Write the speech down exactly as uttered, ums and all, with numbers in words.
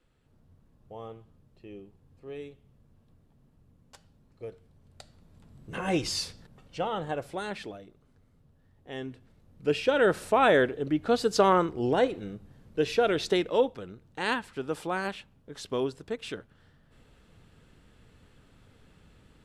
One, two, three. Good. Nice. John had a flashlight, and the shutter fired, and because it's on lighten, the shutter stayed open after the flash exposed the picture.